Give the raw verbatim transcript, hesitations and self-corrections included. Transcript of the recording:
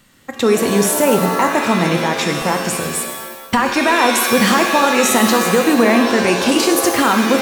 Factories that use safe and ethical manufacturing practices. Pack your bags with high-quality essentials you'll be wearing for vacations to come with